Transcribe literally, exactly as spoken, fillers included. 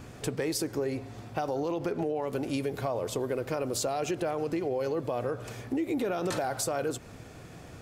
to basically have a little bit more of an even color. So we're going to kind of massage it down with the oil or butter, and you can get on the backside as well.